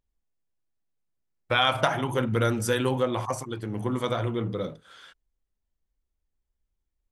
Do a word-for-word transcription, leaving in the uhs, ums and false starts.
فافتح لوكال براند زي لوجا اللي حصلت، ان كله فتح لوكال براند.